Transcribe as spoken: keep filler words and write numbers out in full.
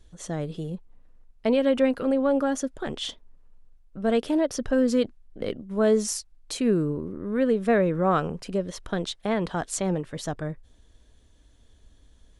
sighed he, and yet I drank only one glass of punch. But I cannot suppose it, it was, too, really very wrong to give us punch and hot salmon for supper.